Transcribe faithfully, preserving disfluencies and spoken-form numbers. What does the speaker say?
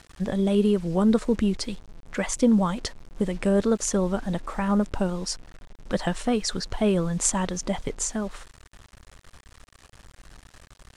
and a lady of wonderful beauty, dressed in white, with a girdle of silver and a crown of pearls, but her face was pale and sad as death itself.